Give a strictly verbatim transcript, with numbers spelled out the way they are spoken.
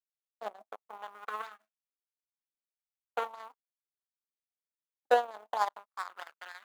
ค่ะตกลงวันนี้หรือยังรู้ไหมเรื่องนั้นกลายเป็นข่าวใหญ่ไปแล้ว